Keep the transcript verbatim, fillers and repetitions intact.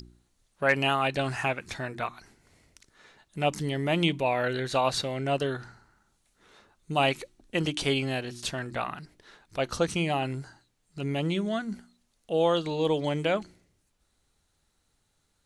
Right now I don't have it turned on. And up in your menu bar there's also another mic indicating that it's turned on. By clicking on the menu one or the little window,